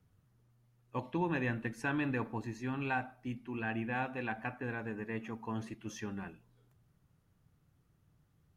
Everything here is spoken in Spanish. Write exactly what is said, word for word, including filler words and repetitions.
Obtuvo mediante examen de oposición la titularidad de la cátedra de Derecho Constitucional.